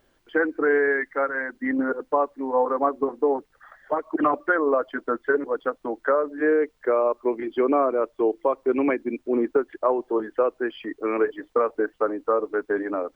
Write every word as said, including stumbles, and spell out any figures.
Centre care din patru au rămas doar două. Fac un apel la cetățeni cu această ocazie ca aprovizionarea să o facă numai din unități autorizate și înregistrate sanitar-veterinar.